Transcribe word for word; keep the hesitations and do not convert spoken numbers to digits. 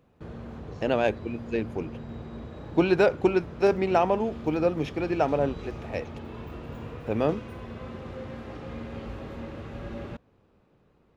انا معاك، كل ده زي الفل. كل ده كل ده مين اللي عمله؟ كل ده المشكله دي اللي عملها الاتحاد. تمام.